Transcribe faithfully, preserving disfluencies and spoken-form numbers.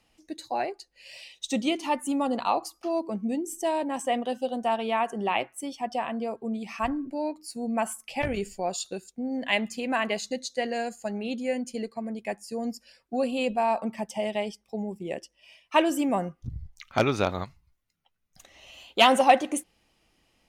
betreut. Studiert hat Simon in Augsburg und Münster. Nach seinem Referendariat in Leipzig hat er an der Uni Hamburg zu Must-Carry-Vorschriften, einem Thema an der Schnittstelle von Medien, Telekommunikations-, Urheber- und Kartellrecht promoviert. Hallo Simon. Hallo Sarah. Ja, unser heutiges